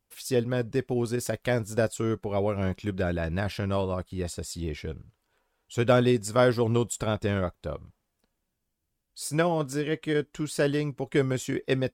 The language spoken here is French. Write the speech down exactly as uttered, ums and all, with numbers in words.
officiellement déposé sa candidature pour avoir un club dans la National Hockey Association. C'est dans les divers journaux du trente et un octobre. Sinon, on dirait que tout s'aligne pour que M. Emmett